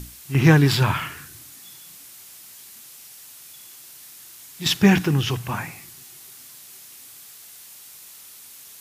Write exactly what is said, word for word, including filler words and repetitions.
e realizar. Desperta-nos, ó Pai.